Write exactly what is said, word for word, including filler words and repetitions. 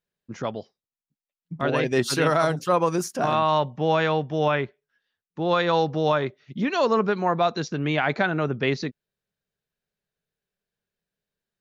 in trouble. Are boy, they? They sure are, they are in trouble this time. Oh boy, oh boy, boy, oh boy. You know a little bit more about this than me. I kind of know the basic.